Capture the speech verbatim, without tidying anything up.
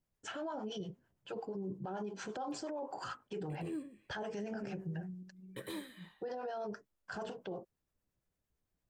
상황이 조금 많이 부담스러울 것 같기도 해. 다르게 생각해보면. 왜냐면 가족도